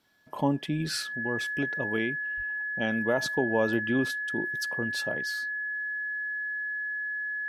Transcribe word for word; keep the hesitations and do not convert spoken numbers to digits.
Counties were split away, and Wasco was reduced to its current size.